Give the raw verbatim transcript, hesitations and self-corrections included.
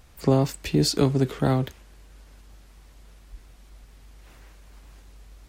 Love pierced over the crowd.